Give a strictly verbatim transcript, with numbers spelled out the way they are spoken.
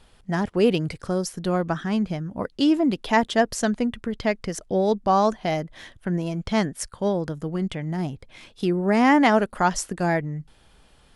not waiting to close the door behind him or even to catch up something to protect his old bald head from the intense cold of the winter night. He ran out across the garden.